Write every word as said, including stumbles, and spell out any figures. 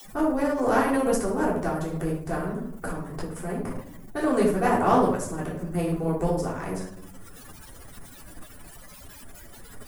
Oh, well, I noticed a lot of dodging being done, commented Frank. And only for that, all of us might have made more bullseyes.